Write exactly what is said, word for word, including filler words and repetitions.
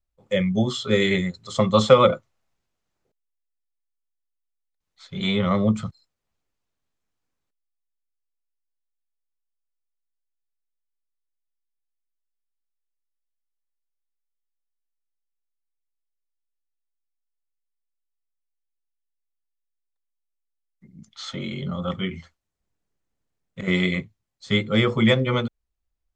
En bus eh, son doce horas. Sí, no mucho. Sí, no, terrible. Eh, sí, oye, Julián, yo me